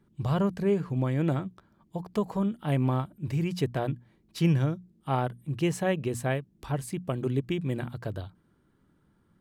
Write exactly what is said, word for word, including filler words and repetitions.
ᱵᱷᱟᱨᱚᱛ ᱨᱮ ᱦᱩᱢᱟᱭᱩᱱᱟᱜ ᱚᱠᱛᱚ ᱠᱷᱚᱱ ᱟᱭᱢᱟ ᱫᱷᱤᱨᱤᱪᱮᱛᱟᱱ ᱪᱤᱱᱦᱟᱹ ᱟᱨ ᱜᱮᱥᱟᱭ ᱜᱮᱥᱟᱭ ᱯᱷᱟᱨᱥᱤ ᱯᱟᱱᱰᱩᱞᱤᱯᱤ ᱢᱮᱱᱟᱜ ᱟᱠᱟᱫᱟ ᱾